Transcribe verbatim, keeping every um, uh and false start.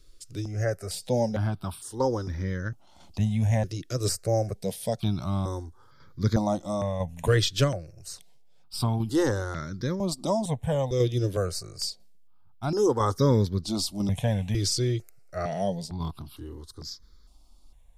Then you had the storm that had the flowing hair. Then you had the other storm with the fucking um looking like uh Grace Jones. So yeah, there was those were parallel universes. I knew about those, but just when it came to D C, I, I was a little confused because